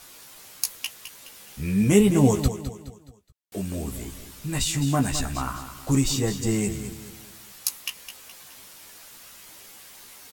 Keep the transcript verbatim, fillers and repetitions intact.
Merinoto umuthi nashuma na shama kurishia jeri